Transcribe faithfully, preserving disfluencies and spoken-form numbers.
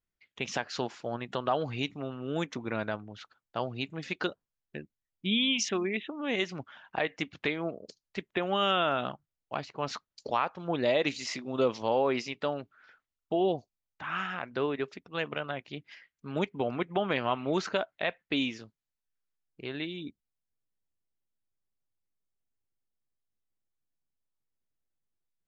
tem saxofone, então dá um ritmo muito grande a música. Dá um ritmo e fica. Isso, isso mesmo. Aí, tipo, tem um. Tipo, tem uma. Eu acho que umas quatro mulheres de segunda voz. Então, pô, tá doido. Eu fico lembrando aqui. Muito bom, muito bom mesmo. A música é peso. Ele.